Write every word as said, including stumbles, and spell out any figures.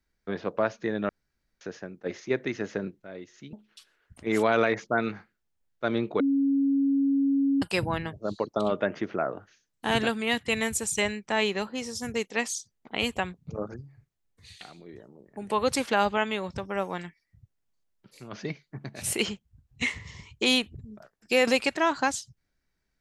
Mis papás tienen sesenta y siete y sesenta y cinco. Igual ahí están también. Qué bueno. No están portando tan chiflados. Ah, los míos tienen sesenta y dos y sesenta y tres. Ahí están. ¿No, sí? Ah, muy bien, muy bien. Un poco chiflados para mi gusto, pero bueno. ¿No, sí? Sí. ¿Y qué, de qué trabajas?